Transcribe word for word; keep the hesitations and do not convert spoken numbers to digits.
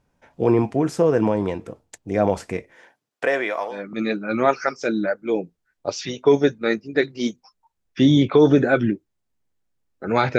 un impulso del movimiento. Digamos que previo a un... آه، من الانواع الخمسه اللي قبلهم. اصل في كوفيد تسعة عشر ده جديد، في كوفيد قبله، انواع